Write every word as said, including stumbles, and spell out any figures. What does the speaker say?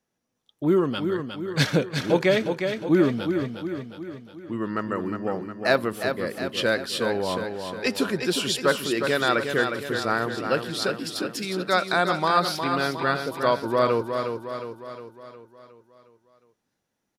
We remember. We remember. We remember. okay, okay, okay. We remember. We remember. We remember. We remember. We won't ever forget your check. So um, they took it disrespectfully again out of character for Zion. But like you said, these two teams got animosity, man. Grand Theft Auto.